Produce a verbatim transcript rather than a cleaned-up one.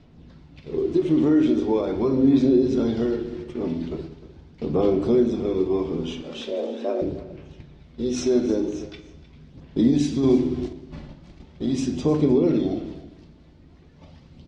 Different versions why. One reason is I heard from Rabban Kohen, he said that they used to they used to talk in learning